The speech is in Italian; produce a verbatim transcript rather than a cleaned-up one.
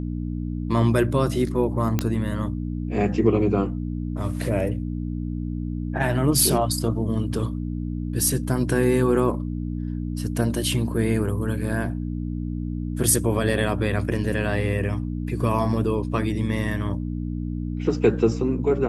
Ma un bel po' tipo quanto di meno? È tipo la metà. Ok. Eh, non lo so Sì. a sto punto. Per settanta euro, settantacinque euro, quello che è. Forse può valere la pena prendere l'aereo. Più comodo, paghi di meno. Aspetta, sto guardando.